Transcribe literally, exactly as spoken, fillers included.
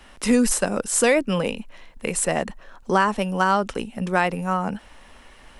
"Do so, certainly," they said, laughing loudly and riding on.